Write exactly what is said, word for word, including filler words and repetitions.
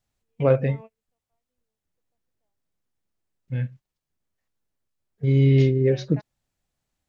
Agora tem, né? E eu escuto